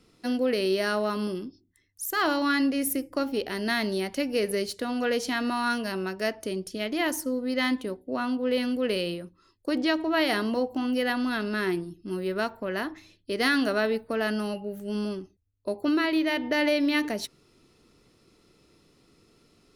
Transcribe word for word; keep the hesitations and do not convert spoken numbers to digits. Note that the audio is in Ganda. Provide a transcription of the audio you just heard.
Engule ey'awamu, Ssaabawandiisi Kofi Annan yategeeza ekitongole ky'amawanga amagatte nti yali asuubira nti okuwangula engule eyo kujja kubayamba okwongeramu amaanyi mu bye bakola era nga babikola n'obuvumu. Okumalira ddala emyaka